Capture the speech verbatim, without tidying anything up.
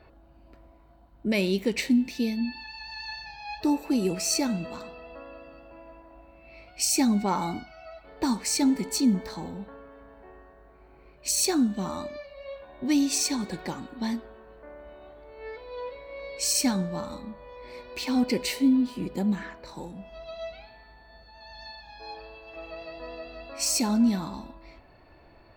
每一个春天都会有向往，向往稻香的尽头，向往微笑的港湾，向往飘着春雨的码头。小鸟